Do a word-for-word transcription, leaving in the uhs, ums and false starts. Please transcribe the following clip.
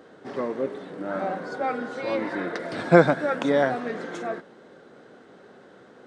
Talbot? No. Uh, Swansea. Swansea. Yeah.